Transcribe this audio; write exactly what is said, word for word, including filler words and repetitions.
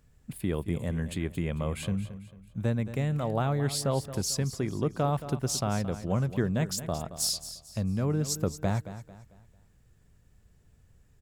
Feel the energy of the emotion. Then again allow yourself to simply look off to the side of one of your next thoughts and notice the back